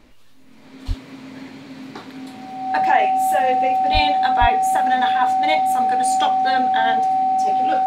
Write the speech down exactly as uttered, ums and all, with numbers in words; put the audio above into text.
Okay, so they've been in about seven and a half minutes. I'm going to stop them and take a look.